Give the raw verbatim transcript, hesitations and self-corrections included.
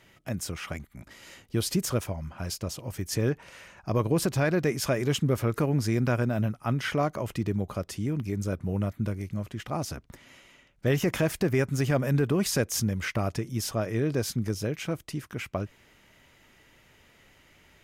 einzuschränken. Justizreform heißt das offiziell, aber große Teile der israelischen Bevölkerung sehen darin einen Anschlag auf die Demokratie und gehen seit Monaten dagegen auf die Straße. Welche Kräfte werden sich am Ende durchsetzen im Staate Israel, dessen Gesellschaft tief gespalten ist?